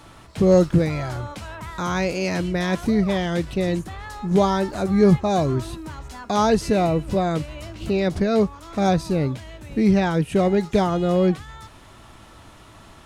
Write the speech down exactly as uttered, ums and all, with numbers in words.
program. I am Matthew Harrington, one of your hosts. Also from Camp Hill Hudson, we have Joe McDonald,